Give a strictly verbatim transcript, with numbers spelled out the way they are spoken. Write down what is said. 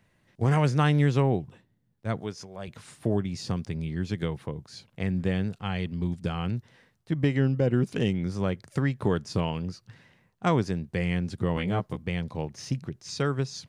when I was nine years old. That was like forty-something years ago, folks. And then I had moved on to bigger and better things, like three-chord songs. I was in bands growing up, a band called Secret Service.